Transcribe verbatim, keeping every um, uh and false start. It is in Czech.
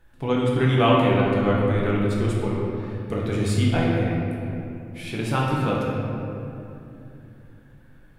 pohledu zbrojní války, toho jakoby ideologického sporu, protože C I A v šedesátých letech